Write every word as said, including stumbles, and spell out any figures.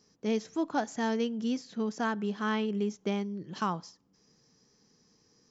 there is a food court selling Ghee Thosai behind Lisden's house